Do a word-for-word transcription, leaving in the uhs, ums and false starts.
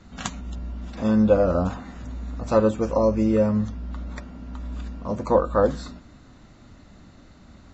And uh, that's how it is with all the um, all the court cards.